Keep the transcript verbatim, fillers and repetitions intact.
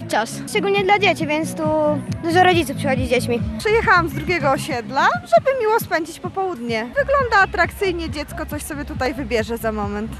czas. Szczególnie dla dzieci, więc tu dużo rodziców przychodzi z dziećmi. Przyjechałam z drugiego osiedla, żeby miło spędzić popołudnie. Wygląda atrakcyjnie, dziecko coś sobie tutaj wybierze za moment.